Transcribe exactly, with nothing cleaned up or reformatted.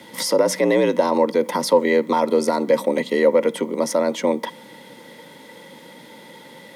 ساده است که نمیره در مورد تساوی مرد و زن بخونه که یا بره تو مثلا چون